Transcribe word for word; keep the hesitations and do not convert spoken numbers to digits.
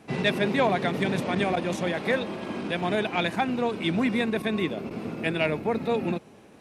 Defendió la canción española Yo soy aquel de Manuel Alejandro y muy bien defendida. En el aeropuerto uno